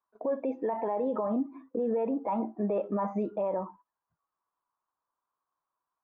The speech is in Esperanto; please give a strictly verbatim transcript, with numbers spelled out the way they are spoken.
aŭskultis la klarigojn liveritajn de Maziero.